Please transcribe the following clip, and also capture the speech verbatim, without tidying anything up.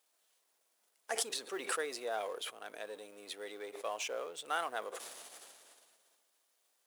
I keep some pretty crazy hours when I'm editing these Radio eight File shows, and I don't have a